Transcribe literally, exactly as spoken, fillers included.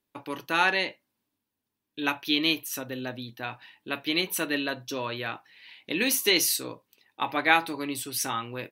a portare la pienezza della vita, la pienezza della gioia, e Lui stesso ha pagato con il suo sangue